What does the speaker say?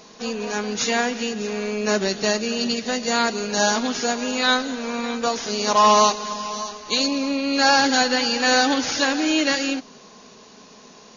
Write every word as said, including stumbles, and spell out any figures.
من أمشاج نبتليه فجعلناه سميعا بصيرا إنا هديناه السبيل